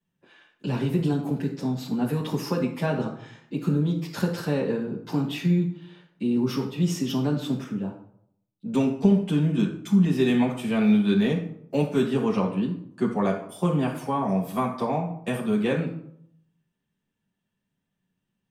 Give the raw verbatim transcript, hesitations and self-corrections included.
L'arrivée de l'incompétence. On avait autrefois des cadres économiques très très euh, pointus, et aujourd'hui ces gens-là ne sont plus là. Donc compte tenu de tous les éléments que tu viens de nous donner, on peut dire aujourd'hui que pour la première fois en vingt ans, Erdogan